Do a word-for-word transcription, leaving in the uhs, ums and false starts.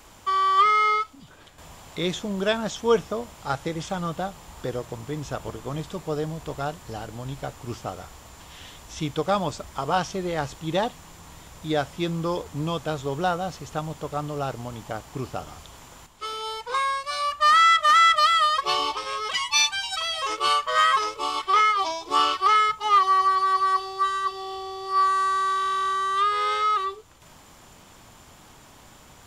Es un gran esfuerzo hacer esa nota, pero compensa, porque con esto podemos tocar la armónica cruzada. Si tocamos a base de aspirar y haciendo notas dobladas, estamos tocando la armónica cruzada.